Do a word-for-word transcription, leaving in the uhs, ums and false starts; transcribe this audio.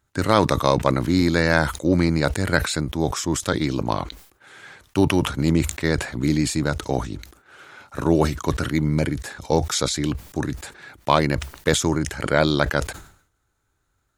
rautakaupan viileää, kumin ja teräksen tuoksuista ilmaa. Tutut nimikkeet vilisivät ohi. Ruohikotrimmerit, oksasilppurit, painepesurit, rälläkät.